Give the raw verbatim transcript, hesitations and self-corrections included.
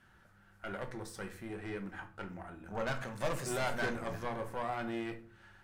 العطلة الصيفية هي من حق المعلم، ولكن ظرف لكن الظرف أني